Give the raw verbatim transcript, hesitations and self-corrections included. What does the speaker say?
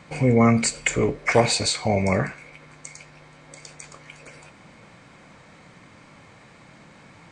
we want to process Homer.